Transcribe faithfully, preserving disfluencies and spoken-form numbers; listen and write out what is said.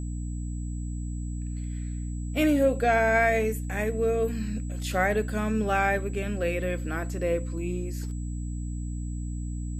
Anywho, guys, I will try to come live again later. If not today, please